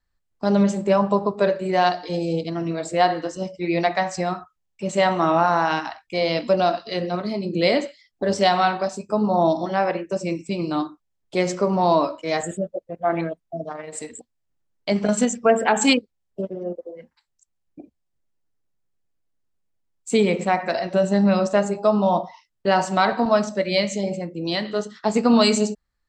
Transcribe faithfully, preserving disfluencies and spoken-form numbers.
cuando me sentía un poco perdida eh, en la universidad. Entonces escribí una canción que se llamaba, que bueno, el nombre es en inglés, pero se llama algo así como Un laberinto sin fin, ¿no? Que es como que así se siente en la universidad a veces. Entonces, pues así, eh, sí, exacto. Entonces me gusta así como plasmar como experiencias y sentimientos, así como dices.